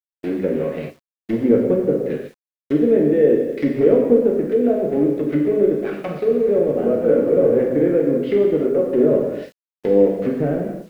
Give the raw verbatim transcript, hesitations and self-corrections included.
여기가 여행, 여기가 콘서트. 요즘에 이제 그 대형 콘서트 끝나고 거기 또 불꽃놀이 팍팍 쏘는 경우가 많았더라고요. 네, 그래가지고 키워드를 썼고요. 어, 부산,